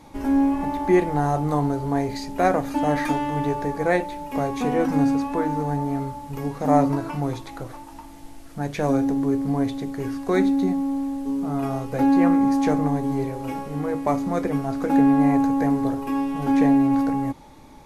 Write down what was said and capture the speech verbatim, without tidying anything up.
А теперь на одном из моих ситаров Саша будет играть поочередно с использованием двух разных мостиков. Сначала это будет мостик из кости, а затем из черного дерева. И мы посмотрим, насколько меняется тембр звучания инструмента.